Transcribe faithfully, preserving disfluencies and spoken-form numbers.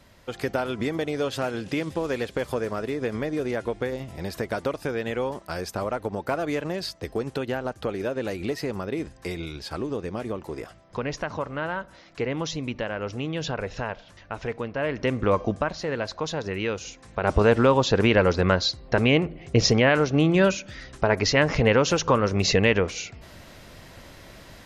¿Qué tal? Bienvenidos al Tiempo del Espejo de Madrid en Mediodía Cope. En este catorce de enero, a esta hora, como cada viernes, te cuento ya la actualidad de la Iglesia de Madrid. El saludo de Mario Alcudia. Con esta jornada queremos invitar a los niños a rezar, a frecuentar el templo, a ocuparse de las cosas de Dios, para poder luego servir a los demás. También enseñar a los niños para que sean generosos con los misioneros.